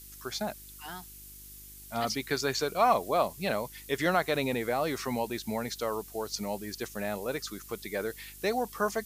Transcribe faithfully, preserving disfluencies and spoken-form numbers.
percent. Wow. Uh, because they said, oh, well, you know, if you're not getting any value from all these Morningstar reports and all these different analytics we've put together, they were perfect